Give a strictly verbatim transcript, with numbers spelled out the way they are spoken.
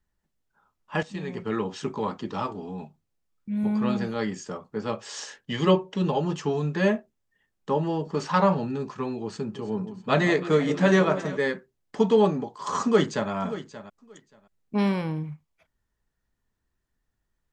할 수 있는 게 음, 별로 없을 것 같기도 하고, 뭐 그런 음, 생각이 있어. 그래서 유럽도 너무 좋은데, 너무 그 사람 없는 그런 곳은 조금, 만약에 그 이탈리아 같은데 포도원 뭐 큰 거 있잖아. 음.